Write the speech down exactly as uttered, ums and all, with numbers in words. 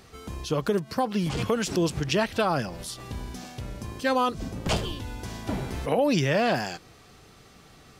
So I could have probably punished those projectiles. Come on. Oh, yeah.